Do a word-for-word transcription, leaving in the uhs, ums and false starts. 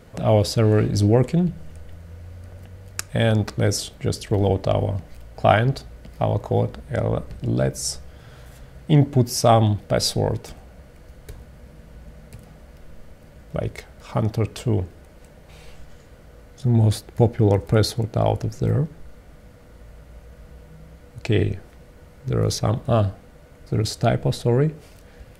Our server is working, and let's just reload our client, our code, and let's input some password like hunter two, the most popular password out of there. Okay, there are some ah there's typo, sorry.